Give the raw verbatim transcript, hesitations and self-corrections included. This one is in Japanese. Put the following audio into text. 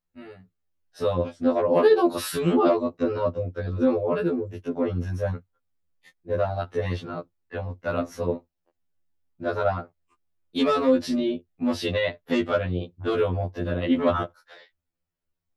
うん。そう。だからあれなんかすんごい上がってんなと思ったけど、でもあれでもビットコイン全然値段上がってねえしなって思ったら、そう。だから、今のうちに、もしね、ペイパルにドルを持ってたら、今、